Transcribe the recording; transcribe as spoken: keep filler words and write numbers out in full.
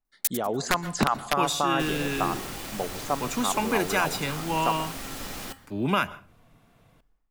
有心插花花野蛋，無心我出雙倍的價錢，我不賣。